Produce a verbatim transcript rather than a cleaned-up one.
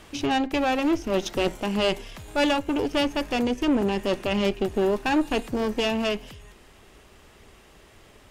स्नान के बारे में सर्च करता है पर लॉकवुड उसे ऐसा करने से मना करता है क्योंकि वो काम खत्म हो गया है।